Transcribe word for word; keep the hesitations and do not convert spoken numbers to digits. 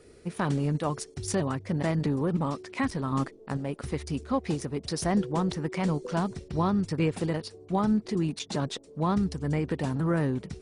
family and dogs, so I can then do a marked catalogue and make fifty copies of it to send one to the kennel club, one to the affiliate, one to each judge, one to the neighbour down the road,